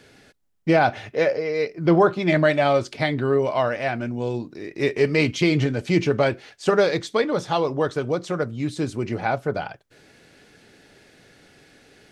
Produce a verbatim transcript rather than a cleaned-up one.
Yeah, it, it, the working name right now is Kangaroo R M, and will it, it may change in the future, but sort of explain to us how it works. Like, what sort of uses would you have for that?